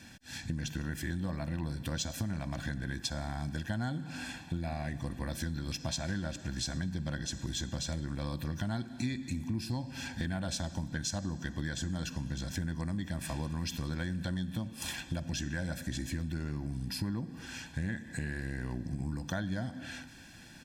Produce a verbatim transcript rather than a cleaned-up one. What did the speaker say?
Y me estoy refiriendo al arreglo de toda esa zona en la margen derecha del canal, la incorporación de dos pasarelas precisamente para que se pudiese pasar de un lado a otro del canal, e incluso en aras a compensar lo que podía ser una descompensación económica en favor nuestro del ayuntamiento, la posibilidad de adquisición de un suelo, eh, eh, un local ya